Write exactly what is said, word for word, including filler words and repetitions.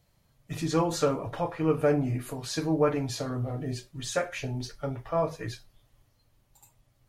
It is also a popular venue for civil wedding ceremonies, receptions and parties.